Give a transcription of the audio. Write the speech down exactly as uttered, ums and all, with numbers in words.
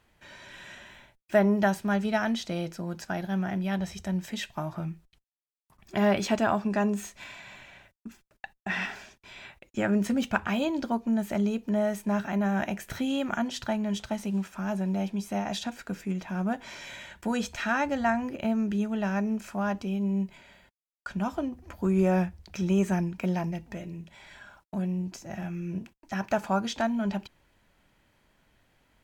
wenn das mal wieder ansteht, so zwei, dreimal im Jahr, dass ich dann Fisch brauche. Äh, ich hatte auch ein ganz, äh, ja, ein ziemlich beeindruckendes Erlebnis nach einer extrem anstrengenden, stressigen Phase, in der ich mich sehr erschöpft gefühlt habe, wo ich tagelang im Bioladen vor den Knochenbrühe-Gläsern gelandet bin. Und ähm, habe davor gestanden und habe